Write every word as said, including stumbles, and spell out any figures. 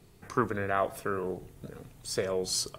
proven it out through you know, sales